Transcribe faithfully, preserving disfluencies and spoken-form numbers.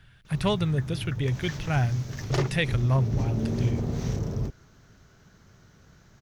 I told him that this would be a good plan, but would take a long while to do.